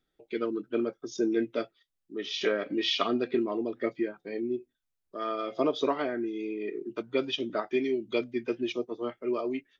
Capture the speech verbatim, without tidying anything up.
كده، ومن غير ما تحس ان انت مش مش عندك المعلومه الكافيه، فاهمني؟ ف- فانا بصراحه يعني انت بجد شجعتني، وبجد ادتني شويه نصايح حلوه قوي.